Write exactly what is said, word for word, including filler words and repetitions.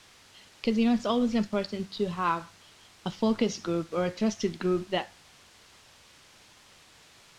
Because you know it's always important to have a focus group or a trusted group that